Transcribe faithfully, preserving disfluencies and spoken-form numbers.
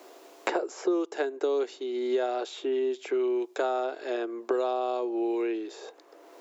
Katsu Tendon Hiyashi Chuka and Bratwurst